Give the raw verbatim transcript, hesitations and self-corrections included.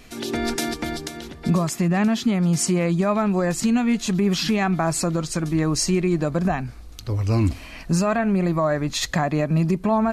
Gosti današnje emisije Jovan Vujasinović, bivši ambasador Srbije u Siriji. Dobar dan. Dobar dan. Zoran Milivojević, karijerni diplomat